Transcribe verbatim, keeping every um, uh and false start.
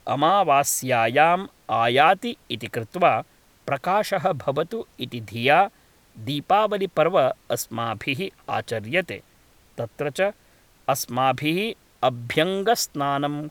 अमावास्यायाम् आयाति इति कृत्वा प्रकाशः भवतु इति धिया दीपावलिपर्व अस्माभिः आचर्यते तत्र च अस्माभिः अभ्यङ्गस्नानं